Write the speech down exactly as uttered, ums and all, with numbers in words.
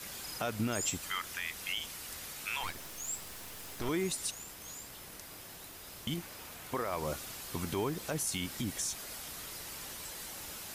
Одна четвертая пи ноль. То есть и вправо вдоль оси Х.